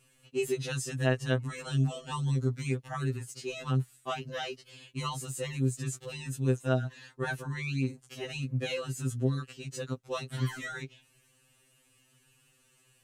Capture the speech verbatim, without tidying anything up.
He suggested that uh, Braylon will no longer be a part of his team on Fight Night. He also said he was displeased with uh, referee Kenny Bayless's work. He took a point from Fury.